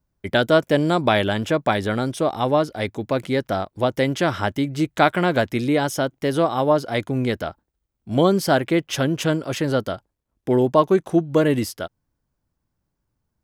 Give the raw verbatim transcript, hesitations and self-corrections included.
पेटयता तेन्ना बायलांच्या पायजणांचो आवाज आयकुपाक येता वा तेंच्या हातीक जीं कांकणां घातिल्लीं आसात तेजो आवाज आयकूंक येता. मन सारकें छन छन अशें जाता. पळोवपाकूय खूब बरें दिसता.